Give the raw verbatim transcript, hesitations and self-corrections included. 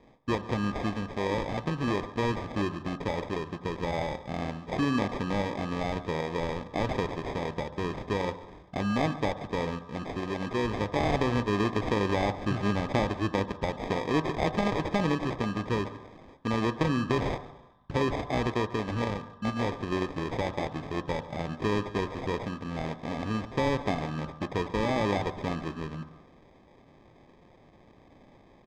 the upcoming season for it. I think we were exposed to see it to be popular because uh, um, she mentioned it on a lot of uh, our social shows that there's still a month left to go into it, and George was like, oh, there's a week or so left, you know, try to keep up with that. So it's, I kind of, it's kind of interesting because, you know, within this post-article thing here, you guys can read it for yourself, obviously, but um, George goes to Washington Marathon, and he's clarifying this because there are a lot of changes moving